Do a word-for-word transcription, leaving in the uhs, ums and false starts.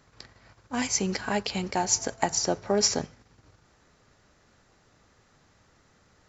I think I can guess at the person.